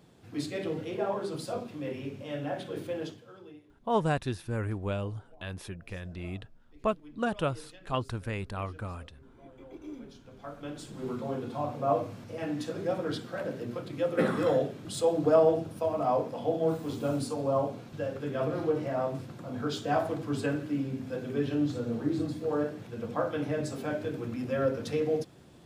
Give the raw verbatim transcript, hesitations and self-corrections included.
We scheduled eight hours of subcommittee and actually finished early. All that is very well, answered Candide, but let us cultivate our garden. Which departments we were going to talk about, and to the governor's credit, they put together a bill so well thought out, the homework was done so well, that the governor would have, and her staff would present the, the divisions and the reasons for it. The department heads affected would be there at the table.